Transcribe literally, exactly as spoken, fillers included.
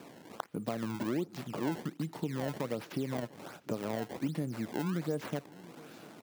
bei einem großen E-Commercer das Thema bereits intensiv umgesetzt hat.